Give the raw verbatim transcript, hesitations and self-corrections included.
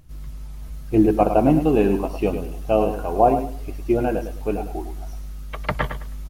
El Departamento de Educación del estado de Hawái gestiona las escuelas públicas.